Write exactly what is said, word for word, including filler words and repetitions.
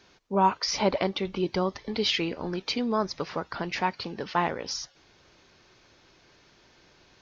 Roxx had entered the adult industry only two months before contracting the virus.